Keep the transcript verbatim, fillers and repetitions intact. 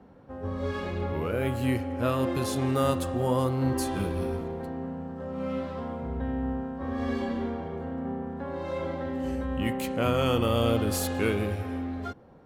Where your help is not wanted, you cannot escape.